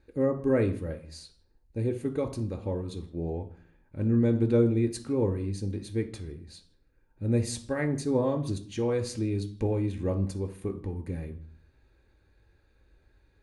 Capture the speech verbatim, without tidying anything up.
are a brave race. They had forgotten the horrors of war and remembered only its glories and its victories, and they sprang to arms as joyously as boys run to a football game.